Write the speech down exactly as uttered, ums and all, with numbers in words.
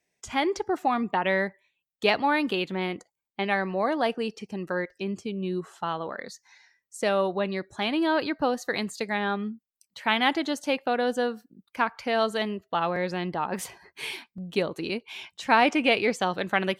tend to perform better, get more engagement, and are more likely to convert into new followers. So when you're planning out your posts for Instagram, try not to just take photos of cocktails and flowers and dogs. Guilty. Try to get yourself in front of the